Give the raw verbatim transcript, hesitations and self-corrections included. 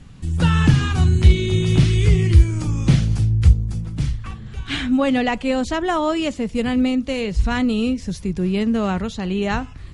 Bueno, la que os habla hoy excepcionalmente es Fanny, sustituyendo a Rosalía.